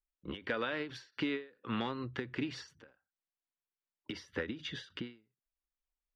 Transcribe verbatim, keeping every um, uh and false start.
Николаевские Монте-Кристо. Исторические